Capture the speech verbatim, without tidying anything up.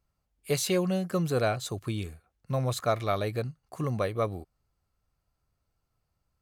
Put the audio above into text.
एसेयावनो गोमजोरा सौफैयो नमस्कार लालायगोन खुलुमबाय बाबु।